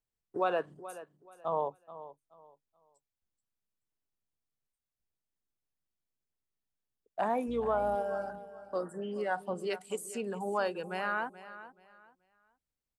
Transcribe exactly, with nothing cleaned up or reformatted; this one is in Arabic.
ولد. اه. ايوه. فظيع فظيع، تحسي ان هو يا جماعه